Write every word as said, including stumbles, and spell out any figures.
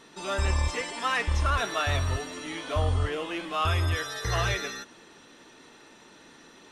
I'm gonna take my time, I hope you don't really mind, you're kind of